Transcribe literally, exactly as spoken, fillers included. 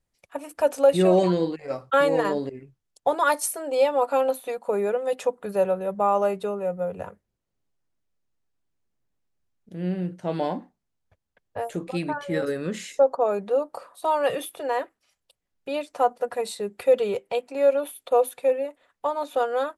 Hafif katılaşıyor. Yoğun oluyor. Yoğun Aynen. oluyor. Onu açsın diye makarna suyu koyuyorum ve çok güzel oluyor. Bağlayıcı oluyor böyle. Hmm, tamam. Evet, Çok iyi makarna bitiyormuş. suyu koyduk. Sonra üstüne bir tatlı kaşığı köriyi ekliyoruz. Toz köri. Ondan sonra